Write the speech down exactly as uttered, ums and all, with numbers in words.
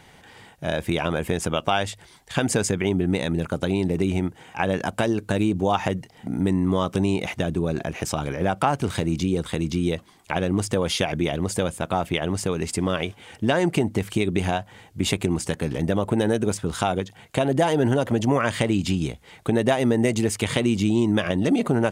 في عام ألفين وسبعة عشر خمسة وسبعين بالمئة من القطريين لديهم على الأقل قريب واحد من مواطني إحدى دول الحصار. العلاقات الخليجية الخليجية على المستوى الشعبي، على المستوى الثقافي، على المستوى الاجتماعي لا يمكن التفكير بها بشكل مستقل. عندما كنا ندرس في الخارج كان دائما هناك مجموعة خليجية، كنا دائما نجلس كخليجيين معا، لم يكن هناك